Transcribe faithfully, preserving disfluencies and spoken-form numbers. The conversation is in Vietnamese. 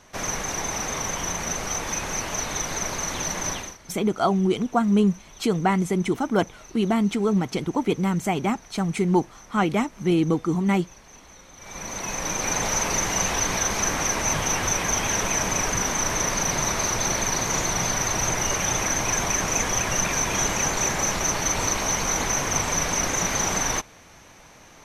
Sẽ được ông Nguyễn Quang Minh, trưởng ban Dân chủ pháp luật, Ủy ban Trung ương Mặt trận Tổ quốc Việt Nam giải đáp trong chuyên mục Hỏi đáp về bầu cử hôm nay.